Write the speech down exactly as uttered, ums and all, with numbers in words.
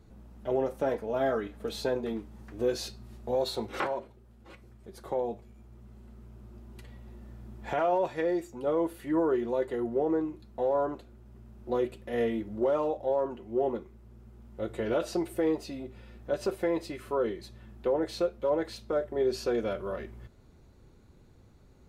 I want to thank Larry for sending this awesome cup. It's called Hell Hath No Fury Like a Woman Armed Like a Well-Armed Woman. Okay, that's some fancy, that's a fancy phrase. Don't accept, don't expect me to say that right.